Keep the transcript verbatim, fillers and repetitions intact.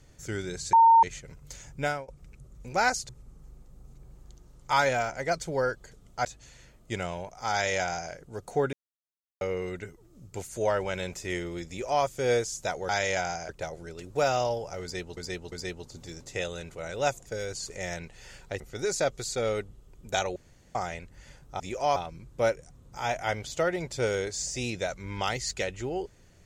through this situation. Now, last I uh, I got to work. I, you know, I uh, recorded the episode before I went into the office. That worked. I uh, worked out really well. I was able was able was able to do the tail end when I left this, and I think for this episode that'll be fine. Uh, the um, but I, I'm starting to see that my schedule